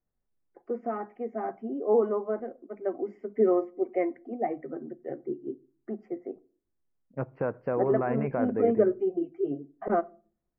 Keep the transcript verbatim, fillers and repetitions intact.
तो साथ के साथ ही ऑल ओवर मतलब उस फिरोजपुर कैंट की लाइट बंद कर देगी पीछे से। अच्छा अच्छा, वो मतलब लाइन ही उनकी काट कोई देगी। गलती नहीं थी। हाँ,